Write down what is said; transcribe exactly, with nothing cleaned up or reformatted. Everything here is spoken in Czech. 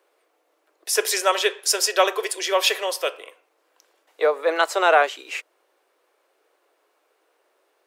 se přiznám, že jsem si daleko víc užíval všechno ostatní. Jo, vím, na co narážíš.